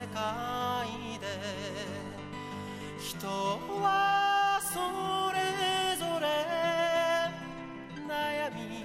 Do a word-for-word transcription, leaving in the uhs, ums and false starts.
世界で人はそれぞれ悩み